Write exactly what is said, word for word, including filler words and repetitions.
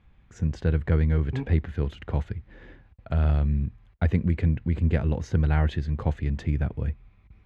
instead of going over to paper filtered coffee. Um, I think we can we can get a lot of similarities in coffee and tea that way.